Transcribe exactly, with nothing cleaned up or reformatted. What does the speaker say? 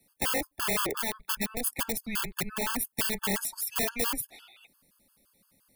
en este caso, en redes sociales,